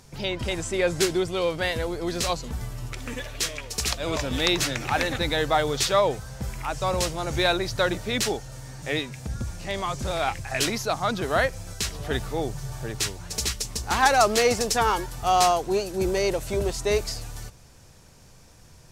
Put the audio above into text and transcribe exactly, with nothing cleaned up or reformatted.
Came, came to see us do, do this little event, and it was just awesome. It was amazing. I didn't think everybody would show. I thought it was gonna be at least thirty people. And it came out to at least one hundred, right? It's pretty cool, pretty cool. I had an amazing time. Uh, we, we made a few mistakes.